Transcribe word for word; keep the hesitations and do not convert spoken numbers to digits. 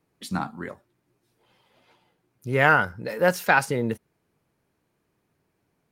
it's not real. Yeah, that's fascinating to